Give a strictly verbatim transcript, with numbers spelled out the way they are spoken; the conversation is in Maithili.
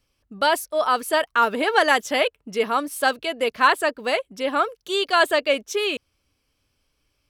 बस ओ अवसर आबहेवला छैक जे हम सबकेँ देखा सकबै जे हम की कऽ सकैत छी।